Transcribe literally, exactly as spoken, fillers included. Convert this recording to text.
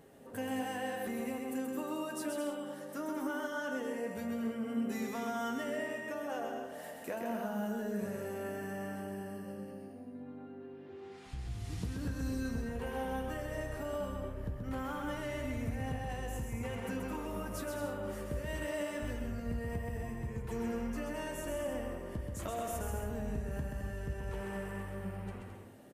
कैफियत पूछो तुम्हारे बिन दीवाने का क्या हाल है। दिल मेरा देखो ना मेरी हैसियत पूछो, तेरे बिन एक दिन जैसे सौ साल है।